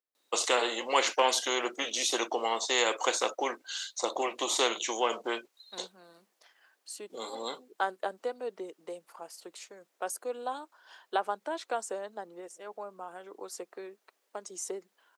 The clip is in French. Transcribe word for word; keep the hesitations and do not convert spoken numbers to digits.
Parce que moi, je pense que le plus dur, c'est de commencer, et après, ça coule, ça coule tout seul, tu vois un peu. Mm-hmm. Surtout mm-hmm. en, en termes d'infrastructure. Parce que là, l'avantage quand c'est un anniversaire ou un mariage, c'est que quand il sait